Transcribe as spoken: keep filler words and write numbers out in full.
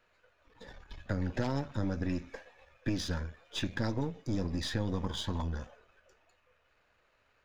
Cantà a Madrid, Pisa, Chicago i el Liceu de Barcelona.